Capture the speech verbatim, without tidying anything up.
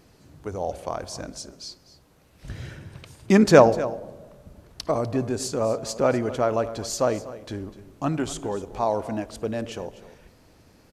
with all five senses. Intel uh, did this uh, study, which I like to cite to underscore the power of an exponential.